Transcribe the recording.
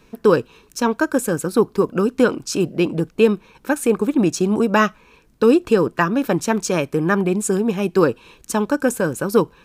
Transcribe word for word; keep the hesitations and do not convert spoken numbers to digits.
tuổi trong các cơ sở giáo dục thuộc đối tượng chỉ định được tiêm vaccine covid mười chín mũi ba, tối thiểu tám mươi phần trăm trẻ từ năm đến dưới mười hai tuổi trong các cơ sở giáo dục